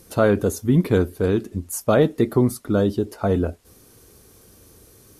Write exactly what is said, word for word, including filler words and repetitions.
teilt das Winkelfeld in zwei deckungsgleiche Teile.